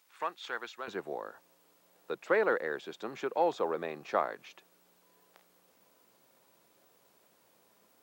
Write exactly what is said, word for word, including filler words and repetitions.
Front service reservoir. The trailer air system should also remain charged.